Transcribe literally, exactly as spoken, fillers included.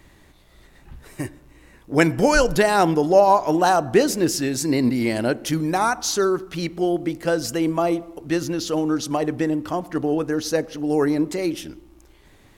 When boiled down, the law allowed businesses in Indiana to not serve people because they might, business owners might have been uncomfortable with their sexual orientation.